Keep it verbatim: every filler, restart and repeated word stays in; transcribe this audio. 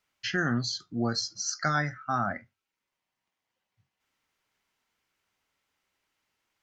Insurance was sky high.